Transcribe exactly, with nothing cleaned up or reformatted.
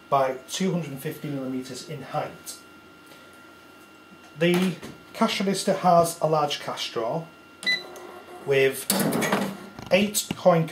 by two hundred fifty millimetres in height. The cash register has a large cash drawer with eight coin